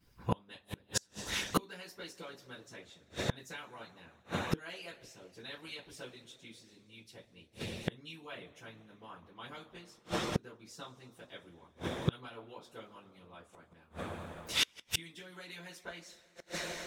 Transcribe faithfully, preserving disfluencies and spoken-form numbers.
on Netflix called The Headspace Guide to Meditation, and it's out right now. There are eight episodes, and every episode introduces a new technique, a new way of training the mind. And my hope is that there'll be something for everyone, no matter what's going on in your life right now. Do you enjoy Radio Headspace?